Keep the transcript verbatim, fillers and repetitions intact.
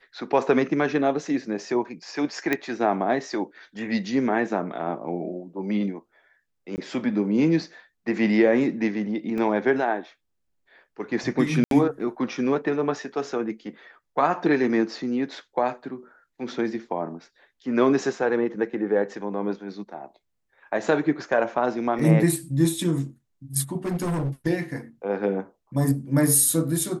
Supostamente imaginava-se isso, né? Se eu, se eu discretizar mais, se eu dividir mais a- a- o domínio em subdomínios, deveria, deveria, e não é verdade. Porque você continua, Entendi. eu continuo tendo uma situação de que quatro elementos finitos, quatro funções e formas, que não necessariamente daquele vértice vão dar o mesmo resultado. Aí sabe o que que os caras fazem? Uma Hein, média. deixa, deixa eu, desculpa interromper, cara, Aham. mas, mas só deixa eu